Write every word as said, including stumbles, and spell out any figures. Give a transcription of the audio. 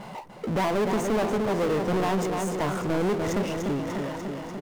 Dávejte si na to pozor, je ten váš vztah velmi křehký.